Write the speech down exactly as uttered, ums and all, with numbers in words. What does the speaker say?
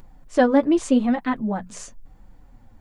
So let me see him at once.